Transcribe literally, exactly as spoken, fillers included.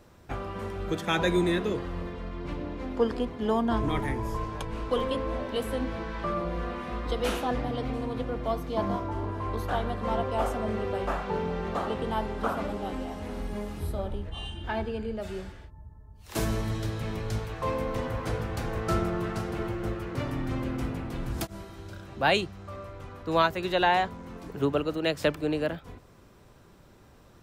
कुछ खाता क्यों नहीं है तो? पुलकित लो ना। Not hands. पुलकित लिसन, जब एक साल पहले तुमने मुझे प्रपोज किया था उस टाइम में तुम्हारा प्यार समझ नहीं पाई, लेकिन आज मुझे समझ आ गया। Sorry, I really love you. भाई तू वहाँ से क्यों चला आया? रूबल को तूने एक्सेप्ट क्यों नहीं करा?